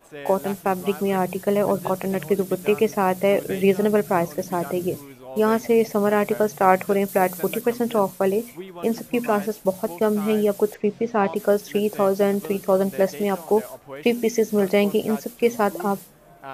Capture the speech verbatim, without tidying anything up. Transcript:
Cotton fabric में article है और कॉटन नट के दुपट्टे के साथ है, रीजनेबल प्राइस के साथ है। ये यहाँ से समर आर्टिकल स्टार्ट हो रहे हैं फ्लैट फोर्टी परसेंट ऑफ वाले। इन सब की प्राइसेस बहुत कम है। ये आपको three piece articles three thousand three thousand plus में आपको थ्री पीसेस मिल जाएंगे। इन सब के साथ आप